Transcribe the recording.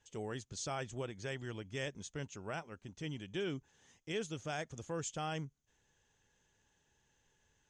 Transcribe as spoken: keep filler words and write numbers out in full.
stories, besides what Xavier Legette and Spencer Rattler continue to do, is the fact for the first time